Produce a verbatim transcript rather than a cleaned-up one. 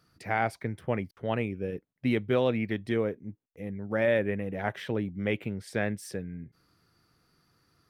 task in twenty twenty that the ability to do it in, in red and it actually making sense and